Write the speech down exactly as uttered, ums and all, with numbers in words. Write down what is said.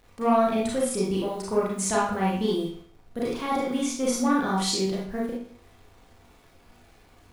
Broad and twisted the old Gordon stock might be, but it had at least this one offshoot of perfect